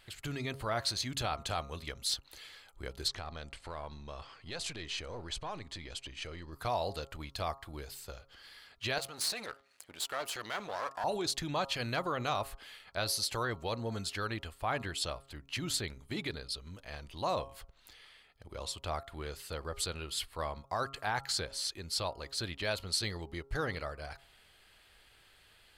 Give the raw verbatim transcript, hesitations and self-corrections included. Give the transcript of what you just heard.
Thanks for tuning in for Access Utah. I'm Tom Williams. We have this comment from uh, yesterday's show, responding to yesterday's show. You recall that we talked with uh, Jasmine Singer, who describes her memoir, Always Too Much and Never Enough, as the story of one woman's journey to find herself through juicing, veganism, and love. And we also talked with uh, representatives from Art Access in Salt Lake City. Jasmine Singer will be appearing at Art Access.